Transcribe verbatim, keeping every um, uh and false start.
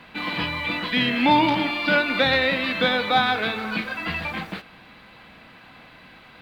Die moeten wij bewaren.